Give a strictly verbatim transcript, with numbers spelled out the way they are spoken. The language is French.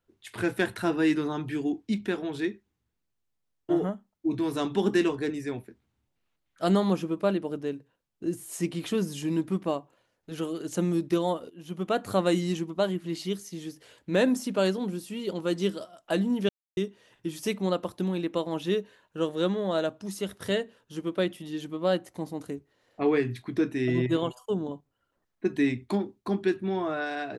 Tu préfères travailler dans un bureau hyper rangé Hein, ou, hein. ou dans un bordel organisé en fait? Ah non, moi je peux pas les bordels. Euh, C'est quelque chose, je ne peux pas. Genre, ça me dérange. Je peux pas travailler, je peux pas réfléchir si je. Même si par exemple je suis, on va dire, à l'université et je sais que mon appartement il est pas rangé, genre vraiment à la poussière près, je peux pas étudier, je peux pas être concentré. Ah ouais, du coup toi Ça me t'es dérange trop moi. toi, t'es com- complètement euh,